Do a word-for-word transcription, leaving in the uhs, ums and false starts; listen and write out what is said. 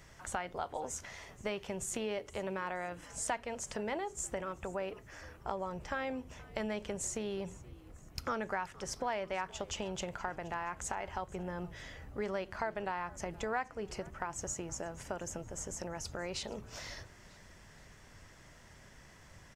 oxide levels. They can see it in a matter of seconds to minutes. They don't have to wait a long time, and they can see on a graph display the actual change in carbon dioxide, helping them relate carbon dioxide directly to the processes of photosynthesis and respiration.